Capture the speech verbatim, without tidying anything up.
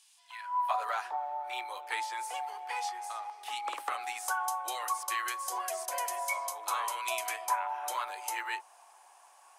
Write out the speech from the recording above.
Yeah, Father, I need more patience. Need more patience. Uh, keep me from these warring spirits. Warring spirits. I don't even wanna hear it.